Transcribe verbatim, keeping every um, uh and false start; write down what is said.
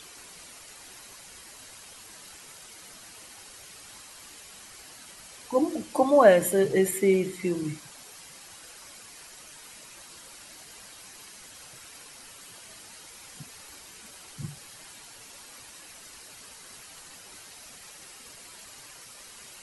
Como, como é essa, esse filme?